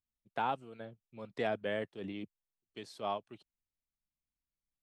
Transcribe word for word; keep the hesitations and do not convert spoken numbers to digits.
rentável, né? Manter aberto ali o pessoal, porque